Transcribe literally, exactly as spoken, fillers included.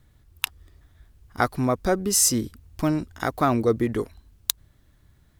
Akoma pa bi si pon akɔangua bi do.